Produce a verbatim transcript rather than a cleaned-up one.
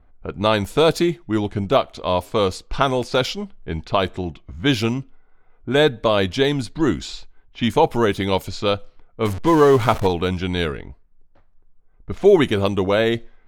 At nine thirty we will conduct our first panel session entitled Vision, led by James Bruce, Chief Operating Officer of Buro Happold Engineering. Before we get underway,